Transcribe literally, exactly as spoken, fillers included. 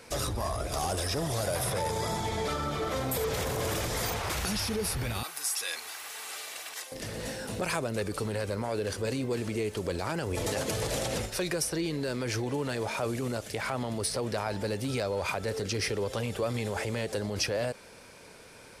أخبار على جوهر اف ام. أشرف بن عبد السلام. مرحبا بكم من هذا الموعد الإخباري، والبداية بالعناوين. في القصرين مجهولون يحاولون اقتحام مستودع البلدية ووحدات الجيش الوطني تؤمن حماية المنشآت